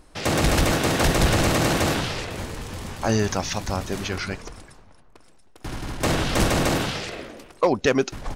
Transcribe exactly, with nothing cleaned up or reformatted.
Alter Vater, hat der mich erschreckt. Oh, dammit.